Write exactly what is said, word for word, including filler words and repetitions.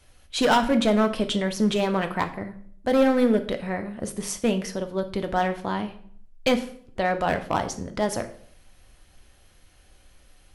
She offered General Kitchener some jam on a cracker, but he only looked at her as the Sphinx would have looked at a butterfly, if there are butterflies in the desert.